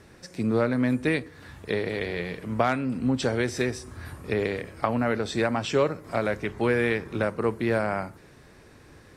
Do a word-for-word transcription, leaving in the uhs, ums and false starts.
Que indudablemente eh, van muchas veces eh, a una velocidad mayor a la que puede la propia